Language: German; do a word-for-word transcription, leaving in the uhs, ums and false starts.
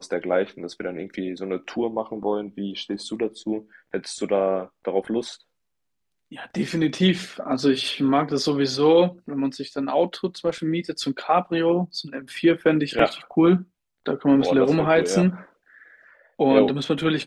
dergleichen, dass wir dann irgendwie so eine Tour machen wollen. Wie stehst du dazu? Hättest du da darauf Lust? Ja, definitiv. Also ich mag das sowieso, wenn man sich dann ein Auto zum Beispiel mietet, so ein Cabrio, so ein M vier fände ich Ja, richtig cool. Da kann man ein boah, bisschen das wäre cool, ja. rumheizen. Und da Jo. müssen wir natürlich